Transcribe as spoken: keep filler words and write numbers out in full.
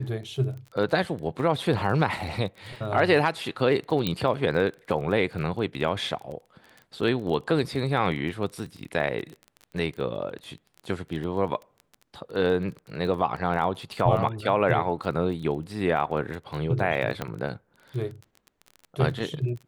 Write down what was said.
对，是的。呃，但是我不知道去哪儿买，嗯、而且它去可以供你挑选的种类可能会比较少，所以我更倾向于说自己在那个去，就是比如说网，呃，那个网上然后去挑嘛，挑了然后可能邮寄啊，或者是朋友带啊什么的。对。对，啊，这